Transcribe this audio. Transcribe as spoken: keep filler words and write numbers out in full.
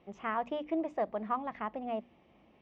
เช้าที่ขึ้นไปเสิร์ฟบนห้องล่ะคะเป็นยังไง